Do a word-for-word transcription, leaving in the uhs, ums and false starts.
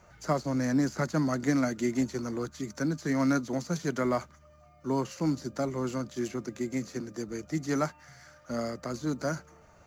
사손에 사차 마겐라 게긴치는 로직다는 저용의 종사시들라 로 숨시다 로존 지조도 게긴치는 데베 디지라 다주다